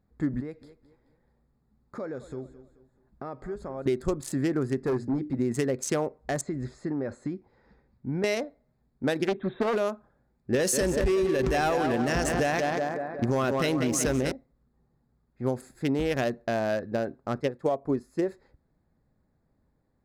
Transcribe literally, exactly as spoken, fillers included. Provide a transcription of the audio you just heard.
publics colossaux. En plus, on a des troubles civils aux États-Unis puis des élections assez difficiles, merci. Mais, malgré tout ça, là, le S and P, le Dow, le Nasdaq, ils vont atteindre des sommets. Ils vont finir à, à, dans, en territoire positif.